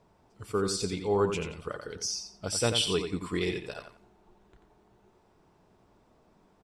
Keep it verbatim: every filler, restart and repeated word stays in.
refers to the origin of records, essentially who created them.